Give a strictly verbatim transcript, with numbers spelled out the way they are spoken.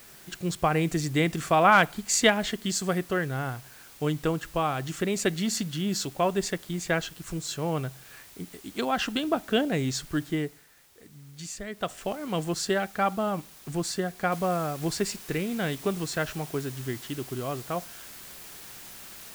com os parênteses dentro e fala, ah, o que, que você acha que isso vai retornar? Ou então, tipo, ah, a diferença disso e disso, qual desse aqui você acha que funciona? Eu acho bem bacana isso, porque, de certa forma, você acaba, você acaba, você se treina, e quando você acha uma coisa divertida, curiosa e tal,